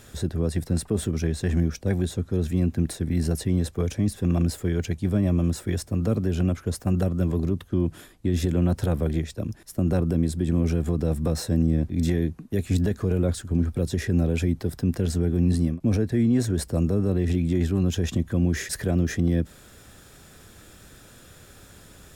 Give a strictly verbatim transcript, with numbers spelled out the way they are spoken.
sytuacji w ten sposób, że jesteśmy już tak wysoko rozwiniętym cywilizacyjnie społeczeństwem, mamy swoje oczekiwania, mamy swoje standardy, że na przykład standardem w ogródku jest zielona trawa gdzieś tam. Standardem jest być może woda w basenie, gdzie jakiś dekor relaksu komuś w pracy się należy i to w tym też złego nic nie ma. Może to i niezły standard, ale jeśli gdzieś równocześnie komuś z kranu się nie